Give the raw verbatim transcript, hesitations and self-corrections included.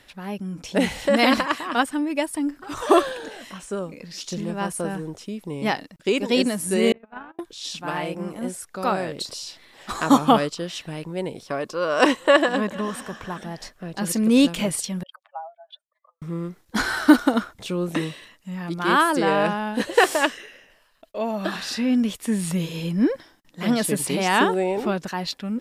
Schweigen, tief. Nee, was haben wir gestern geguckt? Ach so, stille Wasser, Wasser sind tief. Nee. Ja, Reden, Reden ist Silber, Schweigen ist Gold. Aber oh. heute schweigen wir nicht. Heute wird losgeplappert. Heute Aus dem Nähkästchen wird geplaudert. Mhm. Josie, ja, wie Maler. geht's dir? Oh, schön dich zu sehen. Lang ja, ist es her, vor drei Stunden.